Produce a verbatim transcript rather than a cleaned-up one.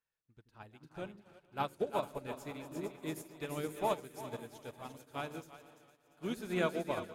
beteiligen können. Lars Rober von der C D U ist der neue Vorsitzende des Stephanuskreises. Grüße Sie, Herr Rober.